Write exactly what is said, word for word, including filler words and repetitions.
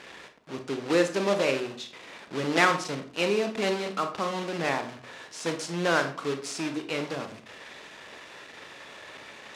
with the wisdom of age, renouncing any opinion upon the matter, since none could see the end of it.